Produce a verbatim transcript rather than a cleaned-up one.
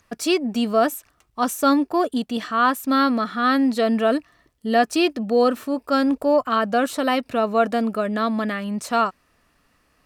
लचित दिवस असमको इतिहासमा महान जनरल लचित बोर्फुकनको आदर्शलाई प्रवर्द्धन गर्न मनाइन्छ।